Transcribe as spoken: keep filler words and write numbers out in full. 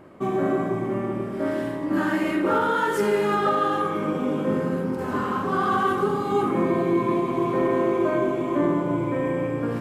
나의 마지막